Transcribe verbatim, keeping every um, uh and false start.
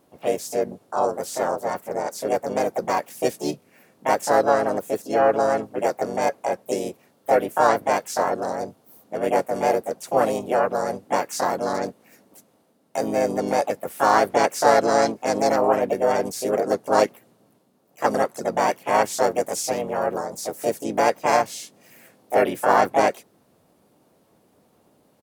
I pasted all of the cells after that. So we got the Met at the back fifty, back sideline on the fifty-yard line. We got the Met at the thirty-five, back sideline. And we got the Met at the twenty-yard line, back sideline. And then the Met at the five, back sideline. And then I wanted to go ahead and see what it looked like coming up to the back hash, so I've got the same yard line. So fifty back hash, thirty-five back